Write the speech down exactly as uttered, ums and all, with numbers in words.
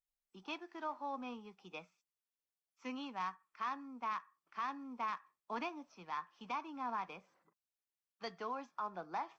池袋方面行きです。次は神田、神田。お出口は左側です。The doors on the left